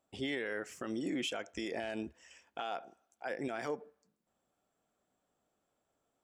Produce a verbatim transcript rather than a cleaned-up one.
hear from you, Shakti, and uh, I, you know, I hope